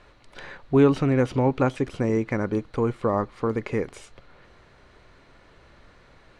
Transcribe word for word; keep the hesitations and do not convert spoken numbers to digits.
We also need a small plastic snake and a big toy frog for the kids.